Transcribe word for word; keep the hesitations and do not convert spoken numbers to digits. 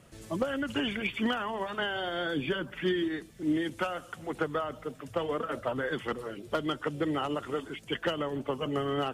والله نتائج الاجتماع هو أنا جات في نطاق متابعة التطورات على إثر أن قدمنا على الأقل الاستقالة وانتظرنا